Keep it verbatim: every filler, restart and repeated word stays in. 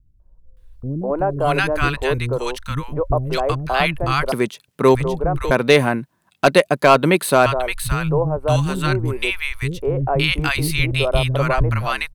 ਉਹਨਾਂ ਕਾਲਜਾਂ ਦੀ ਖੋਜ ਕਰੋ ਜੋ ਅਪਲਾਈਡ ਆਰਟਸ ਵਿੱਚ ਪ੍ਰੋਗਰਾਮ ਕਰਦੇ ਹਨ ਅਤੇ ਅਕਾਦਮਿਕ ਸਾਲ ਦੋ ਹਜ਼ਾਰ ਉੱਨੀ ਵੀਹ ਵਿੱਚ ਏ ਆਈ ਸੀ ਟੀ ਈ ਦੁਆਰਾ ਪ੍ਰਵਾਨਿਤ